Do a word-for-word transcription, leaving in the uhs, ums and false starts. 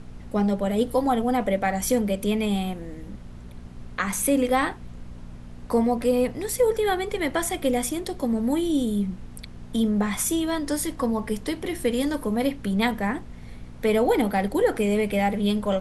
Cuando por ahí como alguna preparación que tiene mm, acelga, como que, no sé, últimamente me pasa que la siento como muy invasiva, entonces como que estoy prefiriendo comer espinaca, pero bueno, calculo que debe quedar bien con